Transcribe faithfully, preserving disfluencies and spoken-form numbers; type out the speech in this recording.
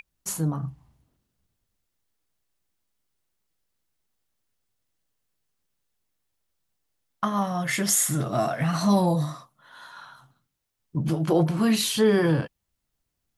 词吗？啊，是死了，然后不不，我不会是。